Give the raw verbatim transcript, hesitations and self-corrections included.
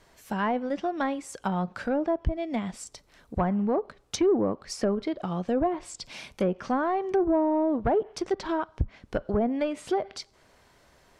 Five little mice all curled up in a nest. One woke, two woke, so did all the rest. They climbed the wall right to the top, but when they slipped,